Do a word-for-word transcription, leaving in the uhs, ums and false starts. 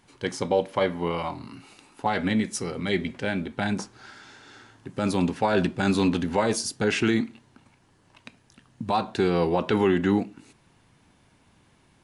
Takes about five um, five minutes, uh, maybe ten, depends. Depends on the file, depends on the device especially. But uh, whatever you do,